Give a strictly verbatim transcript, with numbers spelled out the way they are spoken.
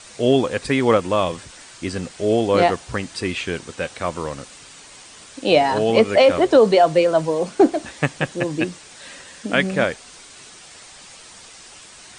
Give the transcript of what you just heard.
all. I tell you what, I'd love is an all-over yeah. print T-shirt with that cover on it. Yeah, all it's, it, it will be available. It will be. Mm-hmm. Okay.